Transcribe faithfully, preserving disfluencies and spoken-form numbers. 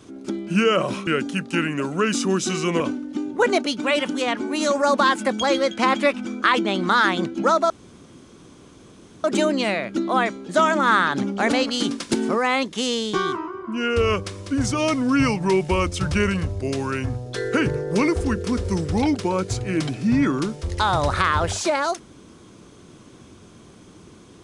Yeah, yeah, keep getting the racehorses and the... Wouldn't it be great if we had real robots to play with, Patrick? I'd name mine Robo Junior, or Zorlon, or maybe Frankie. Yeah, these unreal robots are getting boring. Hey, what if we put the robots in here? Oh, how shall